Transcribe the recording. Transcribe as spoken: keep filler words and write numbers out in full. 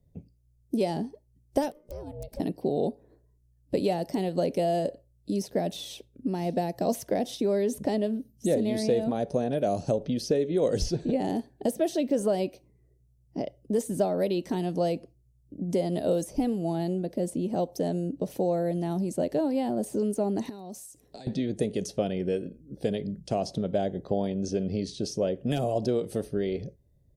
Yeah, that would be kind of cool. But yeah, kind of like a you scratch my back, I'll scratch yours kind of yeah, scenario. You save my planet, I'll help you save yours. Yeah, especially because like this is already kind of like Den owes him one because he helped him before, and now he's like, oh yeah, this one's on the house. I do think it's funny that Finnick tossed him a bag of coins and he's just like, no, I'll do it for free.